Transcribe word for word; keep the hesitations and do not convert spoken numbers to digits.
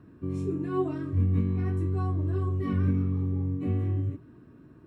You know I got to go home now.